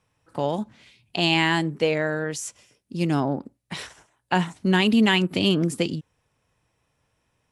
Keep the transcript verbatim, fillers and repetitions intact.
and there's, you know, uh, ninety-nine things that you